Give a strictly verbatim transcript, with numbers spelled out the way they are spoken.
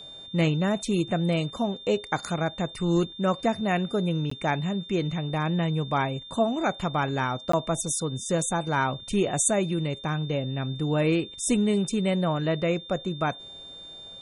ในหน้าที่ตำแหน่งของเอกอัครราชทูตนอกจากนั้นก็ยังมีการหั่นเปลี่ยนทางด้านนโยบายของรัฐบาลลาวต่อประชาชนเชื้อชาติลาวที่อาศัยอยู่ในต่างแดนนำด้วยสิ่งหนึ่งที่แน่นอนและได้ปฏิบัติ